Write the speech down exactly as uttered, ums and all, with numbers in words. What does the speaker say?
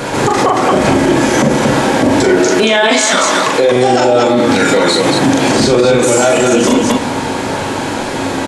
Yeah, I saw. And um, so then what happens?